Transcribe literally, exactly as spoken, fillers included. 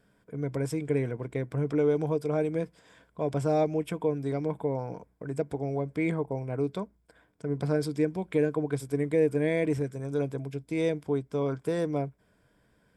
Me parece increíble porque, por ejemplo, vemos otros animes, como pasaba mucho con, digamos, con, ahorita po- con One Piece o con Naruto, también pasaba en su tiempo, que eran como que se tenían que detener y se detenían durante mucho tiempo y todo el tema.